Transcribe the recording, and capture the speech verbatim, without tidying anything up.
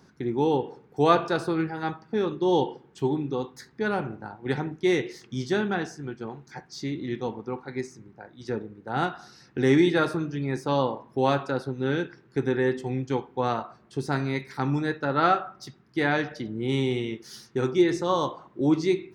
그리고 고아자손을 향한 표현도 조금 더 특별합니다. 우리 함께 이 절 말씀을 좀 같이 읽어보도록 하겠습니다. 이 절입니다. 레위 자손 중에서 고아자손을 그들의 종족과 조상의 가문에 따라 집계할지니. 여기에서 오직